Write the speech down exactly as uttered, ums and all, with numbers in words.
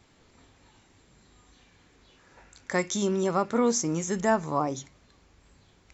какие мне вопросы не задавай